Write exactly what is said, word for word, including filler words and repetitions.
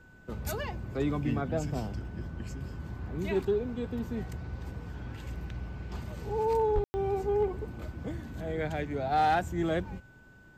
Okay. So you gonna be my Valentine? Let me yeah. get three. Let me get three sixty. Ooh. I ain't gonna hype you. Ah, I see you later.